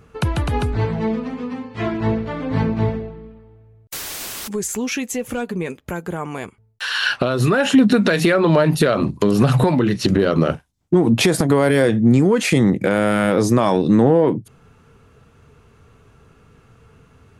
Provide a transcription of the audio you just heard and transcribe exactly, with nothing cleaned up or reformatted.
Вы слушаете фрагмент программы. А знаешь ли ты Татьяну Монтян? Знакома ли тебе она? Ну, честно говоря, не очень э, знал, но...